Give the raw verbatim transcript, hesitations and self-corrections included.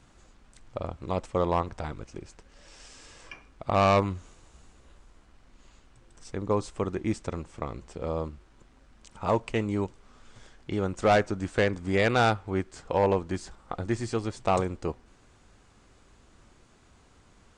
Uh, not for a long time, at least. Um, same goes for the Eastern Front. Um, how can you even try to defend Vienna with all of this? Uh, this is Joseph Stalin too.